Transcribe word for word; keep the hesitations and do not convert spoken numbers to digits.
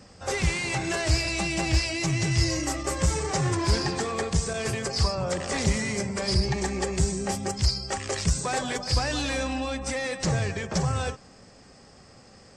पल पल मुझे तड़पा